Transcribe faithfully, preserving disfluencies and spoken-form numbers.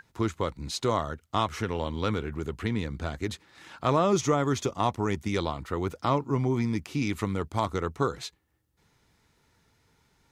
Push-button start, optional unlimited with a premium package, allows drivers to operate the Elantra without removing the key from their pocket or purse.